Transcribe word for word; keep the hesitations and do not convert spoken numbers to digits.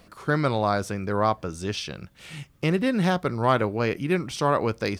criminalizing their opposition. And it didn't happen right away. You didn't start out with a